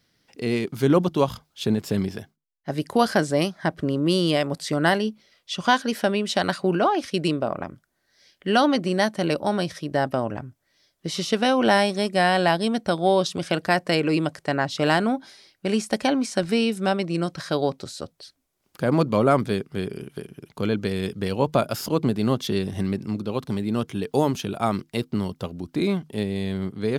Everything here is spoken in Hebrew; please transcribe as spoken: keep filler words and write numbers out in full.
ולא בטוח שנצא מזה. הוויכוח הזה, הפנימי, האמוציונלי, שוכח לפעמים שאנחנו לא היחידים בעולם. לא מדינת הלאום היחידה בעולם. וששווה אולי רגע להרים את הראש מחלקת האלוהים הקטנה שלנו, ולהסתכל מסביב מה מדינות אחרות עושות. קיימות בעולם, וכולל באירופה, עשרות מדינות שהן מוגדרות כמדינות לאום של עם אתנו-תרבותי, ויש